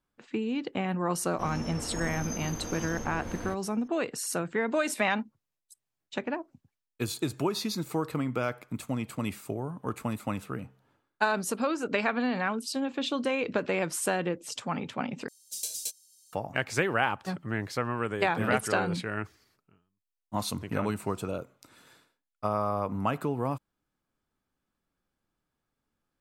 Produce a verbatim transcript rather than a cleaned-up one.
feed, and we're also on Instagram and Twitter at The Girls on the Boys. So if you're a Boys fan, check it out. Is is Boys season four coming back in twenty twenty-four or twenty twenty-three? Um, suppose that they haven't announced an official date, but they have said it's twenty twenty-three. Fall. Yeah, because they wrapped. Yeah. I mean, because I remember they, yeah, they wrapped earlier this year. Awesome. Yeah, I'm looking forward to that. Uh, Michael Roth.